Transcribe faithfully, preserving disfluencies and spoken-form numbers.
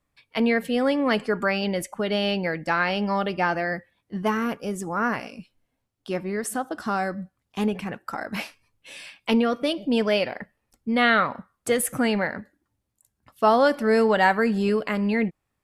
and you're feeling like your brain is quitting or dying altogether, that is why. Give yourself a carb, any kind of carb, and you'll thank me later. Now, disclaimer, follow through whatever you and your